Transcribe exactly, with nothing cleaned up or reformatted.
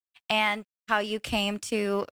and how you came to